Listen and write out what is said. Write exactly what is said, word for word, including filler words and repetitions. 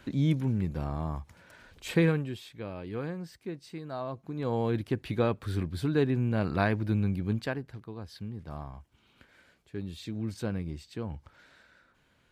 이 부입니다. 최현주 씨가 여행 스케치 나왔군요. 이렇게 비가 부슬부슬 내리는 날 라이브 듣는 기분 짜릿할 것 같습니다. 최현주 씨 울산에 계시죠?